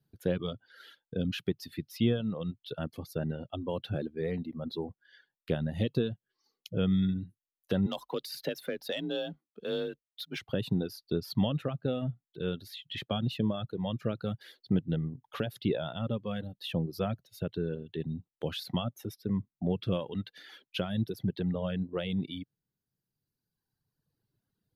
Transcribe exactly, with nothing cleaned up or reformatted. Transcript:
selber ähm, spezifizieren und einfach seine Anbauteile wählen, die man so gerne hätte. Ähm, dann noch kurz das Testfeld zu Ende äh, zu besprechen ist das Montracker, äh, das ist die spanische Marke Montracker, ist mit einem Crafty R R dabei, hatte ich schon gesagt. Das hatte den Bosch Smart System Motor und Giant ist mit dem neuen Rain E